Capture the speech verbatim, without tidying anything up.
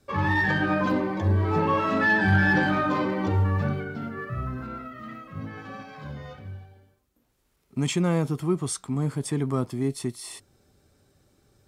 Начиная этот выпуск, мы хотели бы ответить